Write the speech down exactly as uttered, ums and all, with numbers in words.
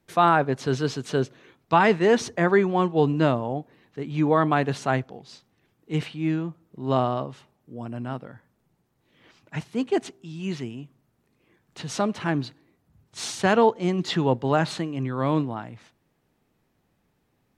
five, it says this, it says, by this everyone will know that you are my disciples, if you love one another. I think it's easy to sometimes settle into a blessing in your own life